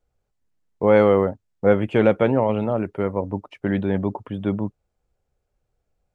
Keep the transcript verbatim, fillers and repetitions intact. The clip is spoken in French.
Ouais, ouais, ouais. Ouais, vu que la panure, en général, elle peut avoir beaucoup, tu peux lui donner beaucoup plus de boue.